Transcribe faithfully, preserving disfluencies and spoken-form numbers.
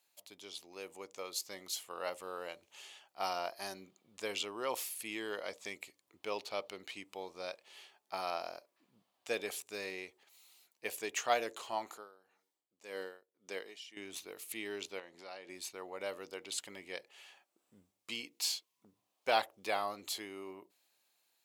to just live with those things forever. And uh, and there's a real fear, I think, built up in people that uh, that if they if they try to conquer their their issues, their fears, their anxieties, their whatever, they're just going to get beat back down to